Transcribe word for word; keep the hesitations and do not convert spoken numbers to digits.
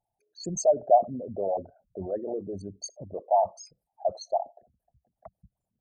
Since I've gotten a dog, the regular visits of the fox have stopped.